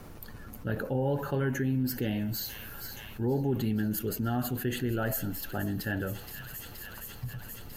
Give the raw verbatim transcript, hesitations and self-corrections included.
Like all Color Dreams games, Robo Demons was not officially licensed by Nintendo.